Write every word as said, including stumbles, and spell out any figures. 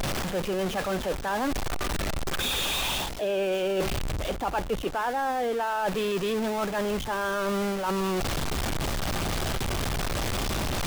residencia concertada. Eh, está participada, la dirigen, organizan la,